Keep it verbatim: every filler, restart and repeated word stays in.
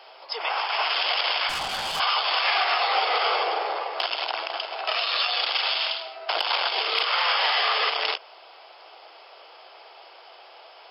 Jimmy.